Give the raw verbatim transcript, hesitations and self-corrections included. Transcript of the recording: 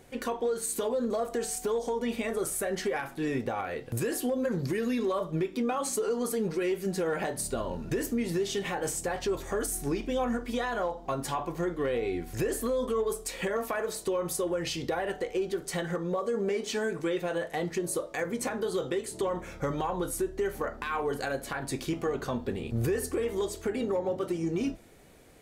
The couple is so in love they're still holding hands a century after they died. This woman really loved Mickey Mouse, so it was engraved into her headstone. This musician had a statue of her sleeping on her piano on top of her grave. This little girl was terrified of storms, so when she died at the age of ten, her mother made sure her grave had an entrance, so every time there was a big storm, her mom would sit there for hours at a time to keep her company. This grave looks pretty normal, but the unique